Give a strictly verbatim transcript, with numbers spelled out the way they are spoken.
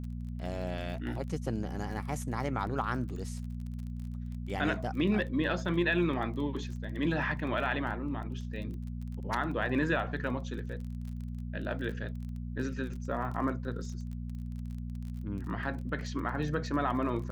آه مم. حته ان انا انا حاسس ان علي معلول عنده لسه يعني انا ده مين مين اصلا مين قال انه ما عندوش تاني؟ مين اللي حكم وقال عليه معلول ما عندوش تاني؟ هو عنده عادي، نزل على فكره الماتش اللي فات اللي قبل اللي فات نزل تلت ساعه عمل تلات اسيست. مم. ما حد باك ما حدش باك شمال عمله